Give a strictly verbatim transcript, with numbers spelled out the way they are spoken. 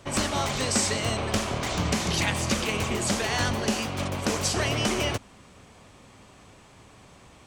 Castigate his family for training him.